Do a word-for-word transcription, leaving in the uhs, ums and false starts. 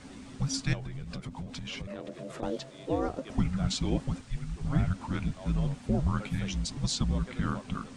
withstanding a difficult issue. Acquitting myself with even greater credit than on former occasions of a similar character.